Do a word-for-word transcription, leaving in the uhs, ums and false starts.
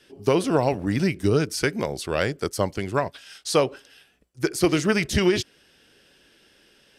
Those are all really good signals, right? That something's wrong. So, th- so there's really two issues.